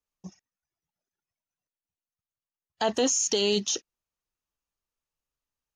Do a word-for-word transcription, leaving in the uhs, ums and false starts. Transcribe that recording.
At this stage,